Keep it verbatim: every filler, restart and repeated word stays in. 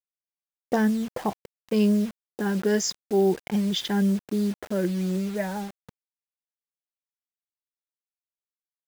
Tan Tock Seng, Douglas Foo and Shanti Pereira.